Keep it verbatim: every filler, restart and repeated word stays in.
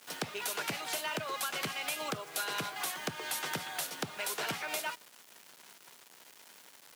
Y como que luce la ropa de la nena en Europa. Me gusta la camisa.